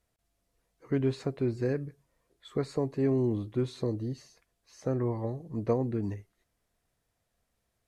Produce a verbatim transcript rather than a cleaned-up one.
Rue de Saint-Eusèbe, soixante et onze, deux cent dix Saint-Laurent-d'Andenay